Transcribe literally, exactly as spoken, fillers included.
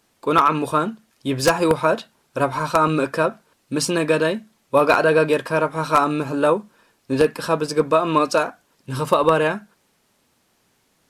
قناع مخان يبزح يوحد ربحها أم مكاب مسنا جداي واقع دقا غير كربحها أم محلو نذك خابز قبا أم مقطع نخف أباريا